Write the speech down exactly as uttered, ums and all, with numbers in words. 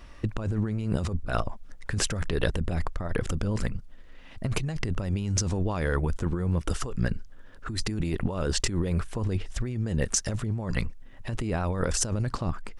by the ringing of a bell constructed at the back part of the building, and connected by means of a wire with the room of the footman, whose duty it was to ring fully three minutes every morning at the hour of seven o'clock